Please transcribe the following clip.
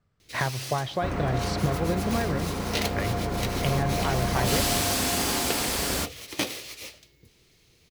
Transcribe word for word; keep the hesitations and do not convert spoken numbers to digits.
have a flashlight that I smuggled into my room, okay. and I would hide it.